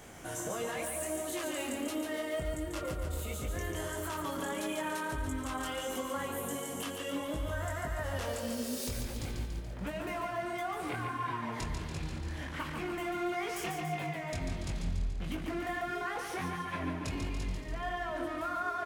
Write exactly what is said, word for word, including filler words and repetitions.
未来是无限灵魂，虚虚的好太阳，爱和来自不无问。Baby, when you're mine, I can be missing. You can never shine.